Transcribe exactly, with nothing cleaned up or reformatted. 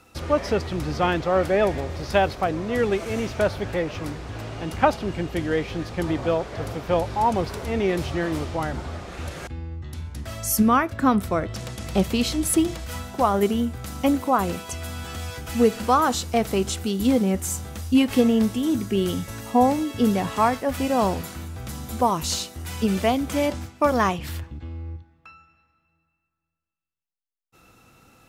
Split system designs are available to satisfy nearly any specification, and custom configurations can be built to fulfill almost any engineering requirement. Smart comfort, efficiency, quality, and quiet. With Bosch F H P units, you can indeed be home in the heart of it all. Bosch, invented for life.